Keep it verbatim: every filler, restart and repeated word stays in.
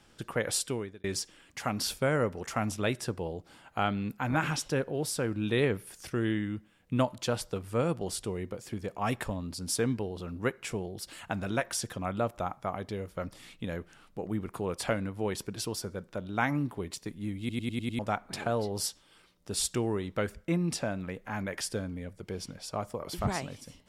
to create a story that is transferable, translatable, um, and that has to also live through not just the verbal story, but through the icons and symbols and rituals and the lexicon. I love that, that idea of, um, you know, what we would call a tone of voice, but it's also the, the language that you, you, you, you that tells the story both internally and externally of the business. So I thought that was fascinating. Right.